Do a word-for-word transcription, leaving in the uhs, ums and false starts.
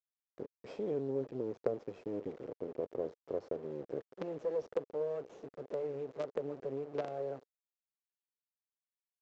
Și în ultimă instanță și ringile pentru a trasa, trasa limită. Bineînțeles că poți, puteai foarte mult în ring la